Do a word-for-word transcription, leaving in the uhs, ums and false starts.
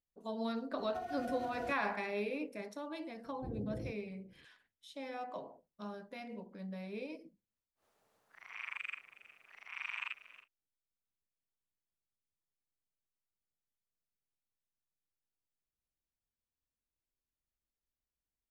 có muốn cậu có hứng thú với cả cái cái topic này không thì mình có thể share cậu ờ, tên của quyển đấy.